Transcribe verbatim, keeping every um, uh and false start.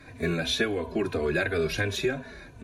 En la seva curta o llarga docència,